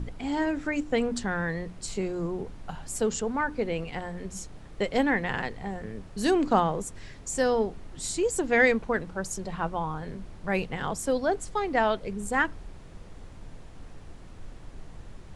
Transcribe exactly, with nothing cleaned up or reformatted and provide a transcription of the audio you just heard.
Everything turned to uh, social marketing and the internet and Zoom calls. So she's a very important person to have on right now. So let's find out exactly